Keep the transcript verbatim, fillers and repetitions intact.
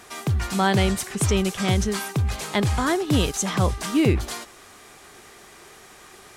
My name's Christina Canters, and I'm here to help you